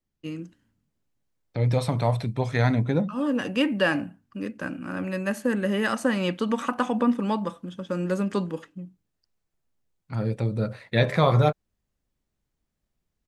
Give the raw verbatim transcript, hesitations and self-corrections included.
يعني. طب انت اصلا بتعرفي تطبخي يعني وكده؟ اه لا، جدا جدا، انا من الناس اللي هي اصلا يعني بتطبخ حتى حبا في المطبخ، مش عشان لازم تطبخ يعني. أيوة، طب ده يعني انت كده واخداها